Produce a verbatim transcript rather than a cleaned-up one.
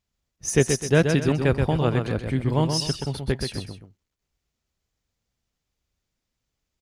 Cette date est donc à prendre avec la plus grande circonspection.